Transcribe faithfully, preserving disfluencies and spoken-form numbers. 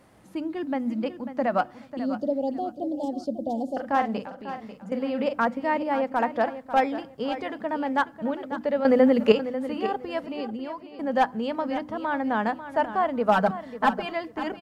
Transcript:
Single ബെഞ്ചിന്റെ ഉത്തരവ് ഈ ഉത്തരവ് റദ്ദാക്കണമെന്നാവശ്യപ്പെട്ടാണ് സർക്കാരിന്റെ ജില്ലയുടെ അധികാരിയായ കളക്ടർ പള്ളി ഏറ്റെടുക്കണമെന്ന മുൻ ഉത്തരവ് നിലനിൽക്കെ സി ആർ പി എഫിനെ നിയോഗിക്കുന്നത് നിയമവിരുദ്ധമാണെന്നാണ് സർക്കാരിന്റെ വാദം. അപ്പീലിൽ തീർപ്പ്